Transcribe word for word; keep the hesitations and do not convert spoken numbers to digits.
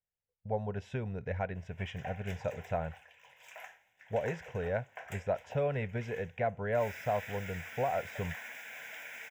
one would assume that they had insufficient evidence at the time. What is clear is that Tony visited Gabrielle's South London flat at some